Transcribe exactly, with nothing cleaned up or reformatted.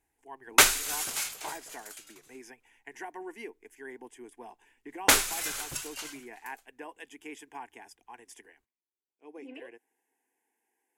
form you're looking at, five stars would be amazing. And drop a review if you're able to as well. You can also find us on social media at Adult Education Podcast on Instagram. Oh, wait, there it is.